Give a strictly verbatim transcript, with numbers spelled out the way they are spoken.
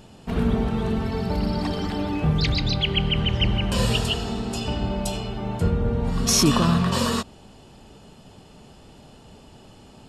习惯了。